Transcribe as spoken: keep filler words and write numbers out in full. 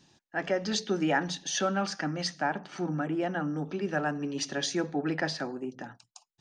Aquests estudiants són els que més tard formarien el nucli de l'administració pública saudita.